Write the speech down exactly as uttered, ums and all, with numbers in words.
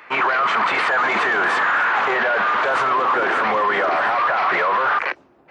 Eight rounds from T seventy-twos. It uh, doesn't look good from where we are. How copy? Over.